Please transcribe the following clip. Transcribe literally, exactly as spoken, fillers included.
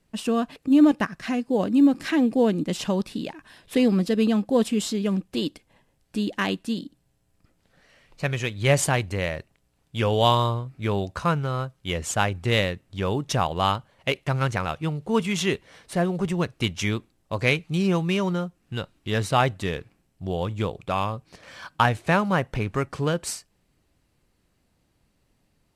他说你有没有打开过，你有没有看过你的抽屉啊？所以我们这边用过去式用 did D I D。 下面说 Yes I did， 有啊，有看啊， Yes I did， 有找啦。诶，刚刚讲了用过去式，所以用过去问 Did you OK， 你有没有呢？那 Yes I did， 我有的。 I found my paper clips